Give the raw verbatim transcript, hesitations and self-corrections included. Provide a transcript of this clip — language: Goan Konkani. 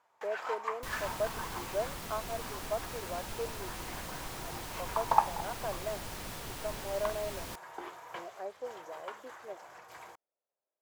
त्या चलयेन फकत व्हीगन आहार घेवपाक सुरवात केल्ली आनी फकत फळां खाल्ल्यान तिका मरण आयलें हें आयकून वायट दिसलें.